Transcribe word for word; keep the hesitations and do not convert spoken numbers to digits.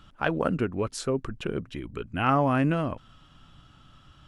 I wondered what so perturbed you, but now I know.